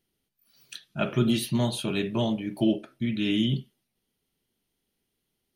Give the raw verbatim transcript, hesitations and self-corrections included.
(Applaudissements sur les bancs du groupe U D I).